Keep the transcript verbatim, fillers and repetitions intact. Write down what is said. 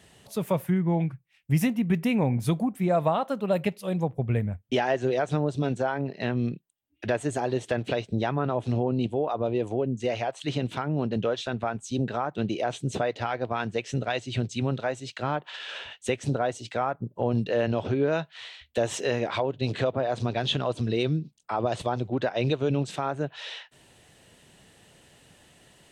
zur Verfügung. Wie sind die Bedingungen? So gut wie erwartet oder gibt es irgendwo Probleme? Ja, also erstmal muss man sagen, ähm, das ist alles dann vielleicht ein Jammern auf einem hohen Niveau, aber wir wurden sehr herzlich empfangen und in Deutschland waren es sieben Grad und die ersten zwei Tage waren sechsunddreißig und siebenunddreißig Grad, sechsunddreißig Grad und äh, noch höher. Das äh, haut den Körper erstmal ganz schön aus dem Leben, aber es war eine gute Eingewöhnungsphase.